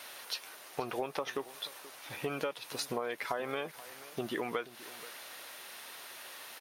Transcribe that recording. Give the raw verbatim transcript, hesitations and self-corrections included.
und runterschluckt, verhindert, dass neue Keime in die Umwelt